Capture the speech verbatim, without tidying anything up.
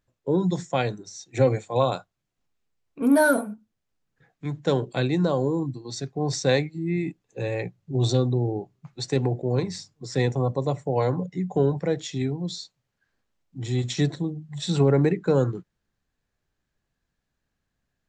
Ondo Finance, já ouviu falar? Não. Então, ali na Ondo, você consegue, é, usando os stablecoins, você entra na plataforma e compra ativos de título de tesouro americano.